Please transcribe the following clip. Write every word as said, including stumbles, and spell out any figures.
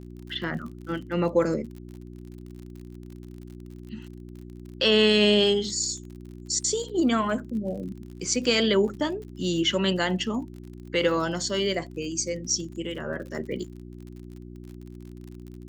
ya no, no, no me acuerdo bien. Eh, sí y no, es como, sé que a él le gustan y yo me engancho, pero no soy de las que dicen, sí, quiero ir a ver tal película.